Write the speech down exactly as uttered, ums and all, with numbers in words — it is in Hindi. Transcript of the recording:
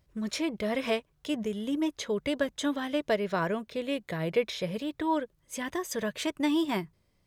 मुझे डर है कि दिल्ली में छोटे बच्चों वाले परिवारों के लिए गाइडेड शहरी टूर ज्यादा सुरक्षित नहीं हैं।